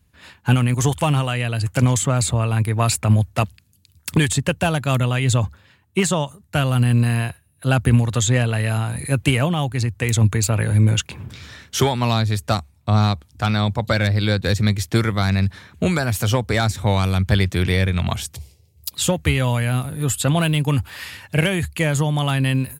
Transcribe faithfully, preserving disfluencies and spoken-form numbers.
hän on niin kuin suht vanhalla iällä sitten noussut S H L:äänkin vasta, mutta nyt sitten tällä kaudella iso, iso tällainen läpimurto siellä ja, ja tie on auki sitten isompiin sarjoihin myöskin. Suomalaisista äh, tänne on papereihin lyöty esimerkiksi Tyrväinen. Mun mielestä sopi S H L:n pelityyli erinomaisesti. Sopii joo, ja just semmoinen niin kuin röyhkeä suomalainen